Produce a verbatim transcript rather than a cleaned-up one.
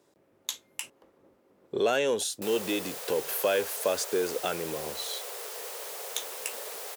Lions no dey the top five fastest animals.